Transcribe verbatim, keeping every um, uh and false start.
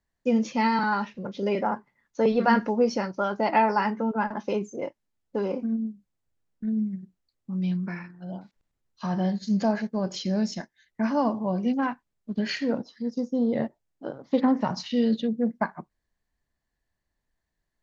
硬签啊什么之类的，所以一般嗯不会选择在爱尔兰中转的飞机。对，嗯嗯，我明白了。好的，你倒是给我提了醒儿。然后我另外我的室友其实最近也呃非常想去就是法